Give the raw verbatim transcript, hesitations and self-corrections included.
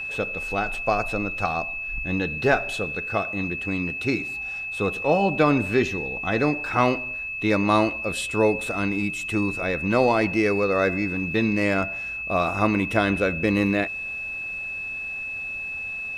except the flat spots on the top and the depths of the cut in between the teeth. So it's all done visual. I don't count the amount of strokes on each tooth. I have no idea whether I've even been there, uh, how many times I've been in that.